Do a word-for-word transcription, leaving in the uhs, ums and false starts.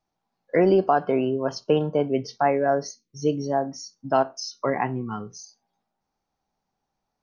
Early pottery was painted with spirals, zigzags, dots, or animals.